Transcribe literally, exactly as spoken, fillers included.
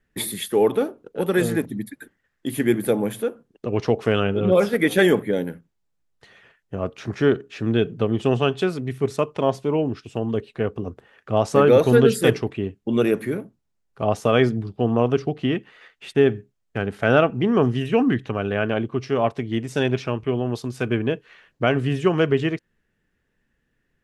İşte işte orada o da rezil Evet. etti bir tık. iki bir biten maçta. O çok fenaydı, Onun evet. haricinde geçen yok yani. Ya çünkü şimdi Davinson Sanchez bir fırsat transferi olmuştu son dakika yapılan. E Galatasaray bu Galatasaray konuda nasıl cidden hep çok iyi. bunları yapıyor? Galatasaray bu konularda çok iyi. İşte yani Fener bilmiyorum, vizyon büyük ihtimalle. Yani Ali Koç'u artık yedi senedir şampiyon olmasının sebebini ben vizyon ve beceri